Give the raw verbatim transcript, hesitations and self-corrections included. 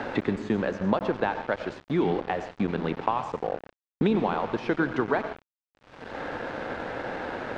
to consume as much of that precious fuel as humanly possible. Meanwhile, the sugar direct